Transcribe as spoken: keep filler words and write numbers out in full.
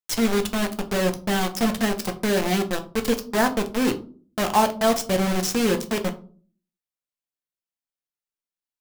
to return to where it's found, sometimes to clear an anchor, which is rapid route, or aught else that in the sea is hidden.